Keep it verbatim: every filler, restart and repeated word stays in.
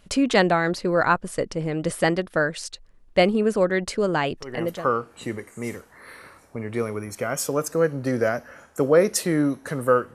Two gendarmes who were opposite to him descended first. Then he was ordered to alight. And the per cubic meter when you're dealing with these guys. So let's go ahead and do that. The way to convert